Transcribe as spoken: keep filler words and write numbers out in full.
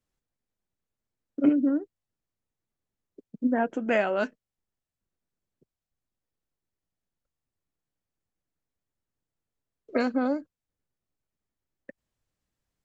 Uhum. Neto dela. Aham.